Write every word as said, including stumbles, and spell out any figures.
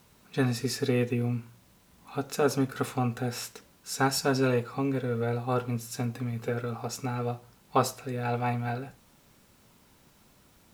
Genesis Radium hatszáz mikrofonteszt száz százalék hangerővel harminc centiméterről használva asztali állvány mellett.